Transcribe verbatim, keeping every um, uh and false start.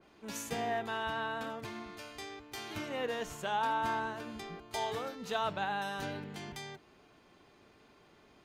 Sevmem yine de sen olunca ben